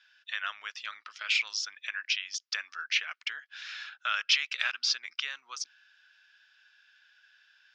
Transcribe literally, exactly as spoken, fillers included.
And I'm with Young Professionals and Energy's Denver chapter. Uh, Jake Adamson again was